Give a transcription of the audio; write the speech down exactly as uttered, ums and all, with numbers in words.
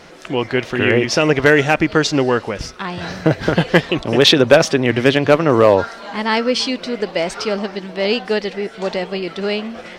Well, good for Great. you. You sound like a very happy person to work with. I am. I wish you the best in your division governor role. And I wish you too the best. You'll have been very good at whatever you're doing.